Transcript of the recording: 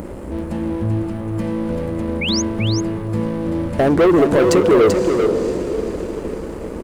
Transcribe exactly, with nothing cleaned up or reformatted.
And go to the particular